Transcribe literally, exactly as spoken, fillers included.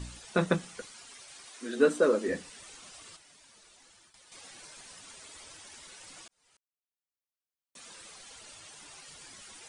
مش ده السبب يعني.